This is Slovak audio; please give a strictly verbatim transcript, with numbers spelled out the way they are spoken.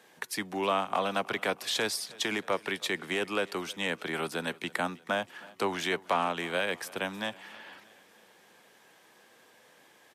cibula, ale napríklad šesť čili papričiek v jedle, to už nie je prirodzené pikantné, to už je pálivé extrémne.